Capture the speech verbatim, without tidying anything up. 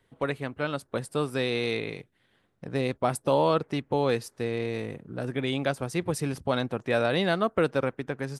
por ejemplo, en los puestos de, de pastor, tipo este, las gringas o así, pues sí les ponen tortilla de harina, ¿no? Pero te repito que ese